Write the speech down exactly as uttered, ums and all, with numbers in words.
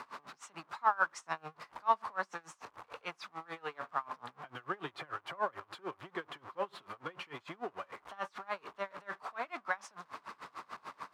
city parks and golf courses, it's really a problem. And they're really territorial, too. If you get too close to them, they chase you away. That's right. They're, they're quite aggressive